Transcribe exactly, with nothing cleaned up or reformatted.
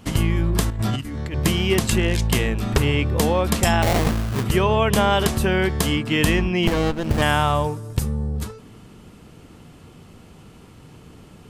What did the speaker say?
You, you could be a chicken, pig or cow. If you're not a turkey, get in the oven now.